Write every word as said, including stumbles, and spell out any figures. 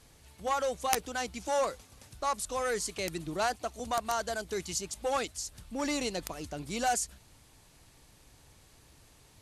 one oh five to ninety-four. Top scorer si Kevin Durant na kumamada ng thirty-six points. Muli rin nagpakitang gilas